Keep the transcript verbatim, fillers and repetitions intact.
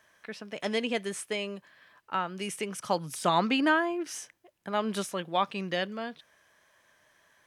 or something. And then he had this thing, um, these things called zombie knives. And I'm just like Walking Dead much.